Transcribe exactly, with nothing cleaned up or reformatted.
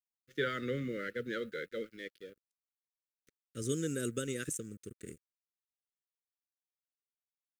كتير عنهم وعجبني قوي الجو هناك يعني. اظن ان البانيا احسن من تركيا.